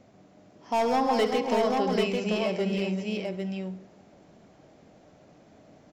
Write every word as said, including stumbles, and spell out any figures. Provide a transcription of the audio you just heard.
How long will it take to walk to Daisy Avenue?